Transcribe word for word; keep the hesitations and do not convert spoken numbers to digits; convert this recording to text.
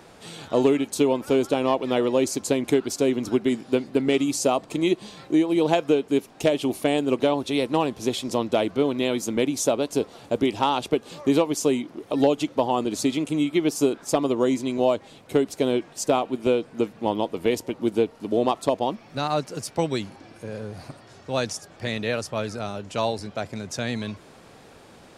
alluded to on Thursday night when they released it, seeing Cooper Stevens would be the, the Medi sub. Can you, you'll have the, the casual fan that'll go, oh, gee, he had nineteen possessions on debut and now he's the Medi sub. That's a, a bit harsh, but there's obviously a logic behind the decision. Can you give us the, some of the reasoning why Coop's going to start with the, the, well, not the vest, but with the, the warm-up top on? No, it's probably uh, the way it's panned out, I suppose. Uh, Joel's back in the team and